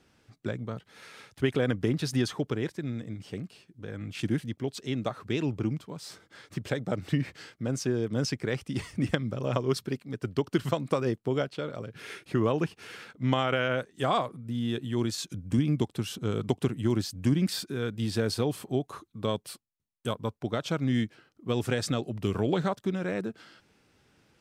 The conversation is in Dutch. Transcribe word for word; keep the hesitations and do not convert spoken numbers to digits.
blijkbaar. Twee kleine beentjes, die is geopereerd in, in Genk bij een chirurg die plots één dag wereldberoemd was. Die blijkbaar nu mensen, mensen krijgt die, die hem bellen. Hallo, spreek met de dokter van Tadej Pogacar. Allee, geweldig. Maar uh, ja, die Joris During, dokter, uh, dokter Joris Durings, uh, die zei zelf ook dat, ja, dat Pogacar nu wel vrij snel op de rollen gaat kunnen rijden.